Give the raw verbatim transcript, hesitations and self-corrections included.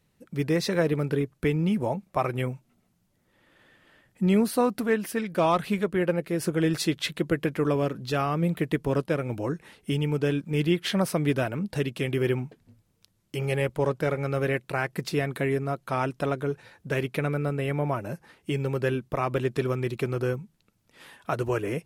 വിദേശകാര്യമന്ത്രി Penny Wong പറഞ്ഞു. New south വെയിൽസിൽ ഗാർഹിക പീഡന കേസുകളിൽ ശിക്ഷിക്കപ്പെട്ടിട്ടുള്ളവർ ജാമ്യം കിട്ടി പുറത്തിറങ്ങുമ്പോൾ ഇനി മുതൽ നിരീക്ഷണ സംവിധാനം ധരിക്കേണ്ടിവരും. ഇങ്ങനെ പുറത്തിറങ്ങുന്നവരെ ട്രാക്ക് ചെയ്യാൻ കഴിയുന്ന കാൽത്തളകൾ ധരിക്കണമെന്ന നിയമമാണ് ഇന്നു മുതൽ പ്രാബല്യത്തിൽ വന്നിരിക്കുന്നത്. അതുപോലെ